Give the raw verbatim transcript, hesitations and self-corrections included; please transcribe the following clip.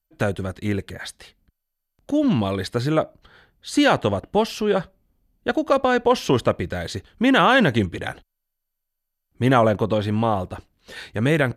näyttäytyvät ilkeästi. Kummallista, sillä siat ovat possuja, ja kukapa ei possuista pitäisi. Minä ainakin pidän. Minä olen kotoisin maalta, ja meidän